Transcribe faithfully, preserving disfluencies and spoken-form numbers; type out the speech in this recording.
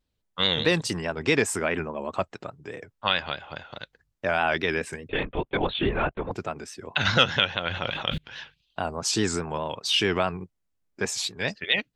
うん。ベンチにあのゲレスがいるのが分かってたんで。はいはいはいはい。いやー、ゲレスに点取ってほしいなって思ってたんですよ。はいはいはいはい。あの、シーズンも終盤ですしね。ね